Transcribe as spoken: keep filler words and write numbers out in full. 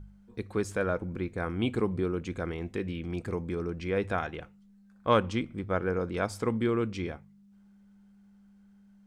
E questa è la rubrica Microbiologicamente di Microbiologia Italia. Oggi vi parlerò di astrobiologia.